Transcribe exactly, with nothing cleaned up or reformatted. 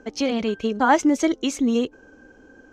बची रह रही थी। खास नस्ल इसलिए